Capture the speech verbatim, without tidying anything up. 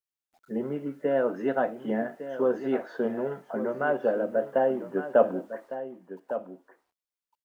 Les militaires irakiens choisirent ce nom en hommage à la bataille de Tabouk.